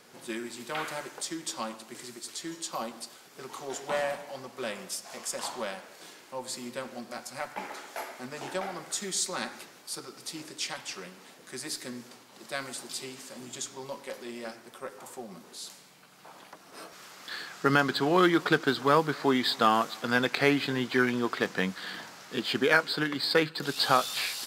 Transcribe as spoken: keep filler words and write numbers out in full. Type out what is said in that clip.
do is you don't want to have it too tight, because if it's too tight it'll cause wear on the blades, excess wear. Obviously you don't want that to happen. And then you don't want them too slack so that the teeth are chattering, because this can damage the teeth and you just will not get the, uh, the correct performance. Remember to oil your clippers well before you start, and then occasionally during your clipping. It should be absolutely safe to the touch